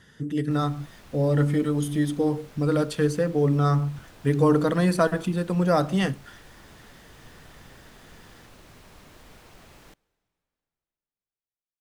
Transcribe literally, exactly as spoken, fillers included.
लिखना और फिर उस चीज़ को मतलब अच्छे से बोलना, रिकॉर्ड करना, ये सारी चीज़ें तो मुझे आती हैं।